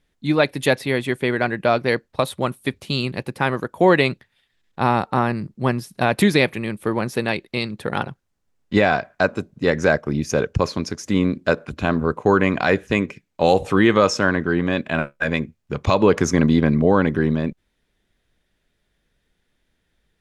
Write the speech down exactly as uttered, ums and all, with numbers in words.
You like the Jets here as your favorite underdog. They're plus one fifteen at the time of recording uh, on Wednesday, uh, Tuesday afternoon for Wednesday night in Toronto. Yeah, at the yeah, exactly. You said it. Plus one sixteen at the time of recording. I think all three of us are in agreement, and I think the public is going to be even more in agreement.